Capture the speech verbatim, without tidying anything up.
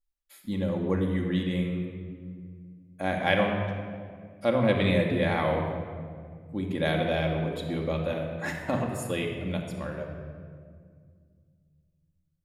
you know, what are you reading? I, I don't I don't have any idea how we get out of that or what to do about that. Honestly, I'm not smart enough.